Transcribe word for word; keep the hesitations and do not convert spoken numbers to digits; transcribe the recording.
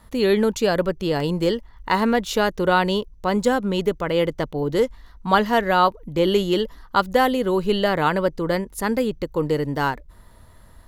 ஆயிரத்தி எழுநூற்றி அறுபத்தி ஐந்தில் அஹ்மத் ஷா துரானி பஞ்சாப் மீது படையெடுத்தபோது, மல்ஹர் ராவ் டெல்லியில் அப்தாலி-ரோஹில்லா இராணுவத்துடன் சண்டையிட்டுக் கொண்டிருந்தார்.